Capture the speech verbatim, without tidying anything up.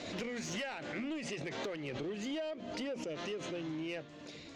друзья. Ну, естественно, кто не друзья, те, соответственно, не